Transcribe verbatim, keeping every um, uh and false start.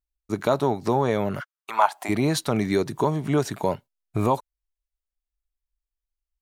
δέκατο όγδοο αιώνα. Οι μαρτυρίες των ιδιωτικών βιβλιοθηκών.